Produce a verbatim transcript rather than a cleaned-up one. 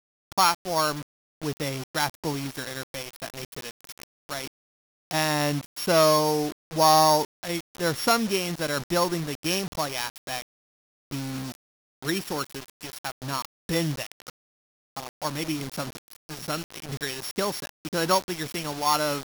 platform with a graphical user interface that makes it interesting, right? And so while I, there are some games that are building the gameplay aspect, the resources just have not been there. Uh, or maybe even some, some integrated skill set. Because I don't think you're seeing a lot of